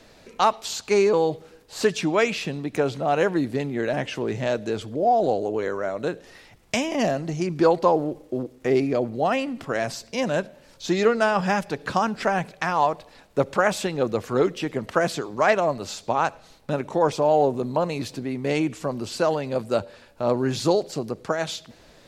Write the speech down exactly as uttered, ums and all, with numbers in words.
upscale situation because not every vineyard actually had this wall all the way around it. And he built a, a, a wine press in it, so you don't now have to contract out the pressing of the fruit. You can press it right on the spot. And of course, all of the money's to be made from the selling of the uh, results of the press